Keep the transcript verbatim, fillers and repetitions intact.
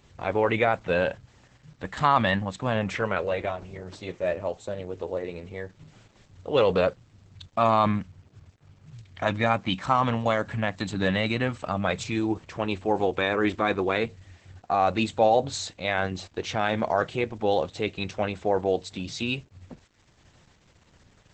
I've already got the the common. Let's go ahead and turn my light on here and see if that helps any with the lighting in here. A little bit. Um, I've got the common wire connected to the negative on my two twenty-four volt batteries, by the way. Uh, these bulbs and the chime are capable of taking twenty-four volts D C.